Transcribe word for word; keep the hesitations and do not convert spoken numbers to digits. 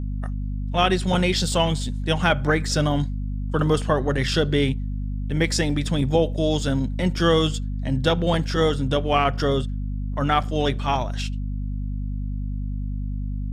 A lot of these One Nation songs, they don't have breaks in them for the most part where they should be. The mixing between vocals and intros and double intros and double outros are not fully polished.